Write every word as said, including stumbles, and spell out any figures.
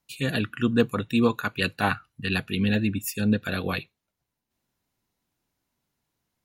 dirige al Club Deportivo Capiatá de la Primera División de Paraguay.